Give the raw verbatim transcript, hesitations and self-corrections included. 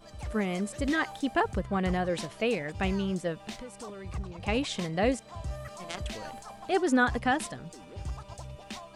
Friends did not keep up with one another's affairs by means of epistolary communication in those days. It was not the custom.